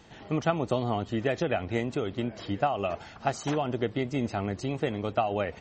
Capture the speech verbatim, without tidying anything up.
那么川普总统其实在这两天就已经提到了，他希望这个边境墙的经费能够到位。